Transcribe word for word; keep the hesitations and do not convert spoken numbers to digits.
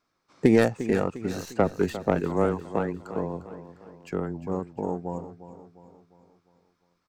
The airfield was established by the Royal Flying Corps during World War One.